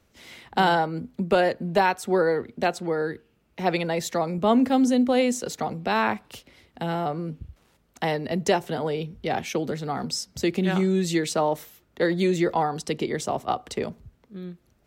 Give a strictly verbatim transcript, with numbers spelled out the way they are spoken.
Um, but that's where, that's where having a nice strong bum comes in place, a strong back, um, and, and definitely, yeah, shoulders and arms. So you can yeah. use yourself or use your arms to get yourself up too. Mm.